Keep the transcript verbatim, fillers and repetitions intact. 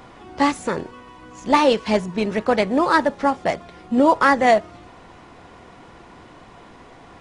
person's life has been recorded. No other prophet, no other